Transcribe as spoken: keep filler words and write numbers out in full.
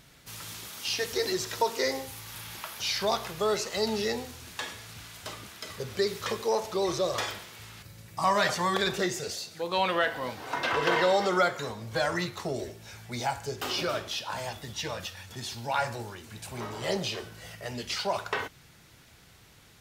Chicken is cooking. Truck versus engine. The big cook-off goes on. All right, so where are we gonna taste this? We'll go in the rec room. We're gonna go in the rec room. Very cool. We have to judge, I have to judge this rivalry between the engine and the truck.